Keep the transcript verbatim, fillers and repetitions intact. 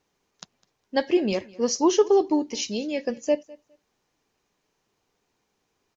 Например, заслуживало бы уточнения концепция